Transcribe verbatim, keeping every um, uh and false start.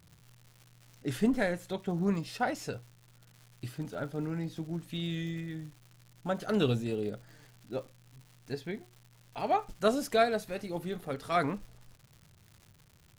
Ich finde ja jetzt Doctor Who nicht scheiße. Ich finde es einfach nur nicht so gut wie manch andere Serie. So, deswegen. Aber das ist geil, das werde ich auf jeden Fall tragen.